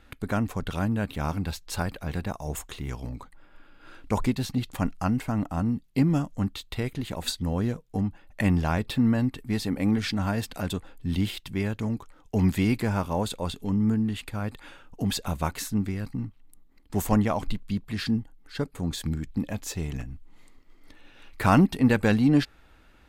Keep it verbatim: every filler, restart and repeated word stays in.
begann vor dreihundert Jahren das Zeitalter der Aufklärung. Doch geht es nicht von Anfang an immer und täglich aufs Neue um Enlightenment, wie es im Englischen heißt, also Lichtwerdung, um Wege heraus aus Unmündigkeit, ums Erwachsenwerden, wovon ja auch die biblischen Schöpfungsmythen erzählen. Kant in der Berliner